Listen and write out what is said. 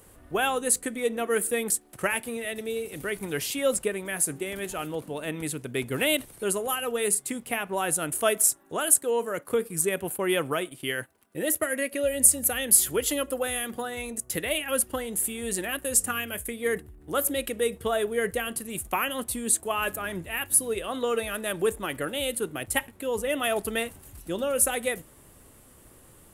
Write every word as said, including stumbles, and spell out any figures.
Well, this could be a number of things. Cracking an enemy and breaking their shields, getting massive damage on multiple enemies with the big grenade. There's a lot of ways to capitalize on fights. Let us go over a quick example for you right here. In this particular instance, I am switching up the way I'm playing. Today I was playing Fuse, and at this time I figured, let's make a big play. We are down to the final two squads. I'm absolutely unloading on them with my grenades, with my tacticals, and my ultimate. You'll notice I get